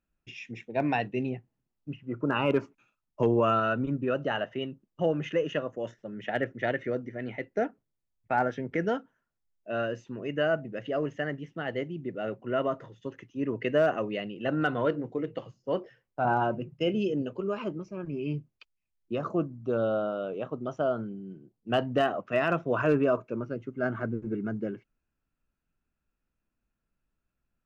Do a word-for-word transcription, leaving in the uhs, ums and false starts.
مش مش مجمع الدنيا، مش بيكون عارف هو مين بيودي على فين، هو مش لاقي شغفه اصلا، مش عارف مش عارف يودي في انهي حته. فعلشان كده آه اسمه ايه ده، بيبقى في اول سنه دي اسمها اعدادي، بيبقى كلها بقى تخصصات كتير وكده، او يعني لما مواد من كل التخصصات. فبالتالي ان كل واحد مثلا ايه ياخد آه ياخد مثلا ماده، فيعرف هو حابب ايه اكتر، مثلا يشوف لا انا حابب الماده اللي